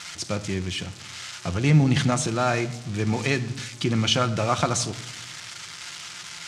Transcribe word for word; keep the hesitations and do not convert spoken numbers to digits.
הרצפה תהיה יבשה. אבל אם הוא נכנס אליי ומועד, כי למשל דרך על הסוף,